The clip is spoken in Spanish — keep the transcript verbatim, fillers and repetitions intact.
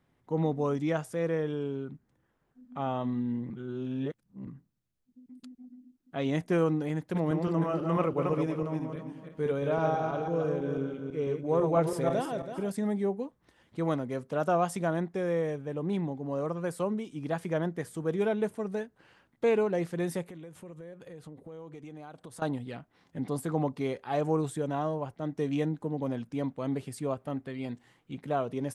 como podría ser el... Um, le, ahí en este, en este momento no me, no me recuerdo bien, pero era algo del eh, World War Z, creo, si no me equivoco. Que bueno, que trata básicamente de, de lo mismo, como de hordas de zombies, y gráficamente es superior al Left four Dead, pero la diferencia es que el Left four Dead es un juego que tiene hartos años ya. Entonces como que ha evolucionado bastante bien como con el tiempo, ha envejecido bastante bien. Y claro, tiene